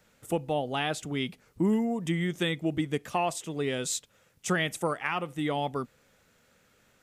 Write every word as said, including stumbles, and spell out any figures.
football last week. Who do you think will be the costliest transfer out of the Auburn?